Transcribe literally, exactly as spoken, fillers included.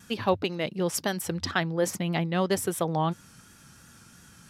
hoping that you'll spend some time listening. I know this is a long